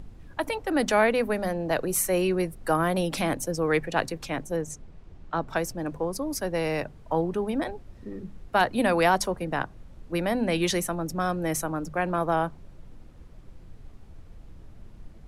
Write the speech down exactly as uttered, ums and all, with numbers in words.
I think the majority of women that we see with gynae cancers or reproductive cancers are postmenopausal, so they're older women. Mm. But, you know, we are talking about women. They're usually someone's mum, they're someone's grandmother.